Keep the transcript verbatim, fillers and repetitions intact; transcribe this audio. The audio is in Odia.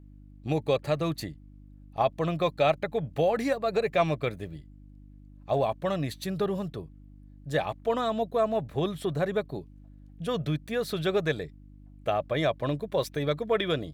ମୁଁ କଥା ଦଉଚି, ଆପଣଙ୍କ କାର୍‌ଟାକୁ ବଢ଼ିଆ ବାଗରେ କାମ କରିଦେବି, ଆଉ ଆପଣ ନିଶ୍ଚିନ୍ତ ରୁହନ୍ତୁ ଯେ ଆପଣ ଆମକୁ ଆମ ଭୁଲ୍ ସୁଧାରିବାକୁ ଯୋଉ ଦ୍ୱିତୀୟ ସୁଯୋଗ ଦେଲେ, ତା' ପାଇଁ ଆପଣଙ୍କୁ ପସ୍ତେଇବାକୁ ପଡ଼ିବନି ।